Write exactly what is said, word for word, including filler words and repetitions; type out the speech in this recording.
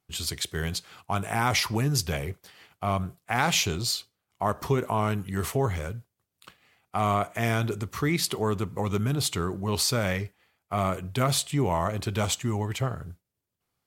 religious experience, on Ash Wednesday, um, ashes are put on your forehead, uh, and the priest or the or the minister will say, uh, "Dust you are, and to dust you will return."